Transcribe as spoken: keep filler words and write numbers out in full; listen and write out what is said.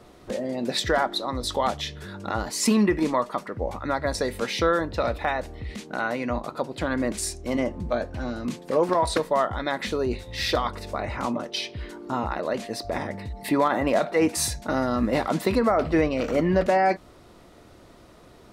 and the straps on the Squatch uh, seem to be more comfortable. I'm not gonna say for sure until I've had uh, you know, a couple tournaments in it, but, um, but overall so far I'm actually shocked by how much uh, I like this bag. If you want any updates, um, yeah, I'm thinking about doing it in the bag.